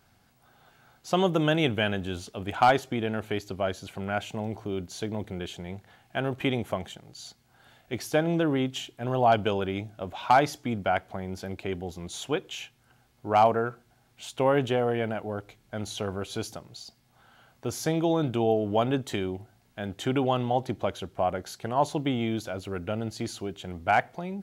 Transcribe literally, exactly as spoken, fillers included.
Some of the many advantages of the high-speed interface devices from National include signal conditioning and repeating functions, extending the reach and reliability of high-speed backplanes and cables in switch, router, storage area network, and server systems. The single and dual one to two and two to one multiplexer products can also be used as a redundancy switch in backplane